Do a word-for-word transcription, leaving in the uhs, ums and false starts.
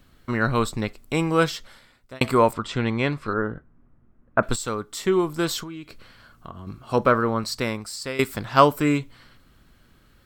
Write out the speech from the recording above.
I'm your host, Nick English. Thank you all for tuning in for episode two of this week. Um, hope everyone's staying safe and healthy.